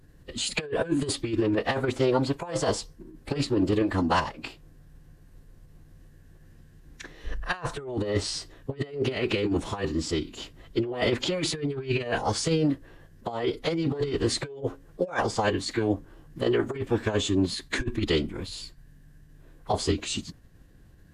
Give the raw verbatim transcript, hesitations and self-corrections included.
She's going over the speed limit, everything. I'm surprised that policeman didn't come back. After all this, we then get a game of hide and seek, in where if Kirisu and Eureka are seen by anybody at the school or outside of school, then the repercussions could be dangerous. Obviously, because she's